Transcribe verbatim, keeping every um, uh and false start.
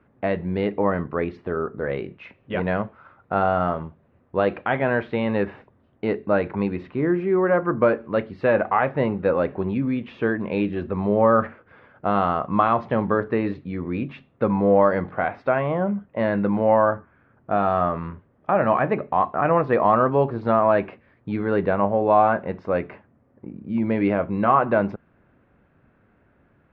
admit or embrace their, their age, yeah. you know? Um, like, I can understand if it, like, maybe scares you or whatever, but like you said, I think that, like, when you reach certain ages, the more uh, milestone birthdays you reach, the more impressed I am, and the more, um, I don't know, I think, I don't want to say honorable, because it's not like you've really done a whole lot. It's like, you maybe have not done something.